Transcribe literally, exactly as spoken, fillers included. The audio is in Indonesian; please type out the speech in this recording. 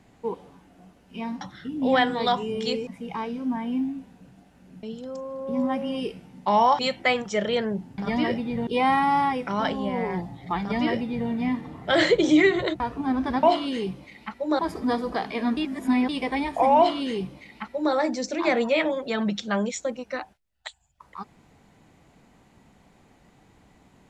Bu, yang ini When yang Love lagi Gives. Si Ayu main. Ayu. Yang lagi oh, di Tangerine. Panjang tapi... lagi judulnya. Ya, itu. Oh iya. Panjang tapi... lagi judulnya. Iya. Aku nggak nonton tapi oh, aku malah nggak suka. Eh nanti Snail katanya sedih. Oh, aku malah justru nyarinya yang yang bikin nangis lagi, Kak.